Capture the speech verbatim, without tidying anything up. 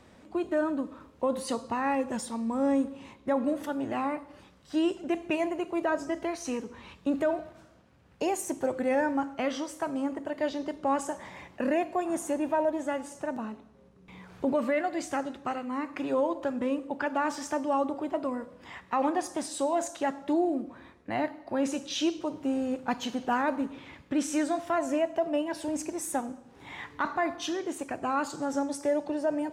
cuidando ou do seu pai, da sua mãe, de algum familiar que depende de cuidados de terceiro. Então, esse programa é justamente para que a gente possa reconhecer e valorizar esse trabalho. O governo do estado do Paraná criou também o cadastro estadual do cuidador, onde as pessoas que atuam, né, com esse tipo de atividade precisam fazer também a sua inscrição. A partir desse cadastro, nós vamos ter o cruzamento